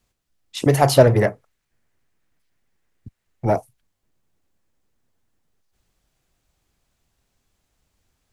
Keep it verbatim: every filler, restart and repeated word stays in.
مش مدحت شلبي، لا. لا.